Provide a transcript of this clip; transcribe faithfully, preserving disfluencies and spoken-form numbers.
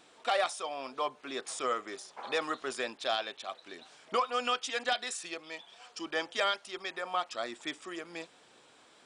Kaya Sound dub plate service. Them represent Charlie Chaplin. No, no, no change of the same me. To them can't take me, them a try to frame me.